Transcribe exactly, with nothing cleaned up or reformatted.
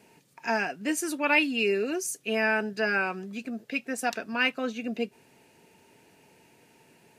Uh, this is what I use, and um, you can pick this up at Michael's. You can pick